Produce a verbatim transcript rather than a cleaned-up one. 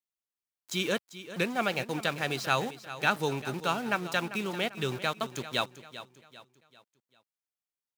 Chí ít, đến năm hai nghìn không trăm hai mươi sáu, cả vùng cũng có năm trăm ki lô mét đường cao tốc trục dọc.